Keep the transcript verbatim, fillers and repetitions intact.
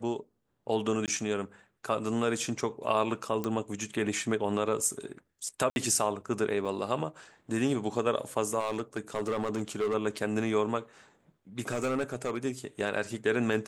bu olduğunu düşünüyorum. Kadınlar için çok ağırlık kaldırmak, vücut geliştirmek onlara s- tabii ki sağlıklıdır eyvallah ama dediğim gibi bu kadar fazla ağırlıkla kaldıramadığın kilolarla kendini yormak bir kadına ne katabilir ki? Yani erkeklerin mental